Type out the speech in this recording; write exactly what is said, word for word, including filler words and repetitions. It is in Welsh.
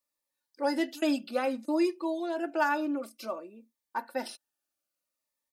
Roedd y dreigiau ddwy gôl ar y blaen wrth droi, ac felly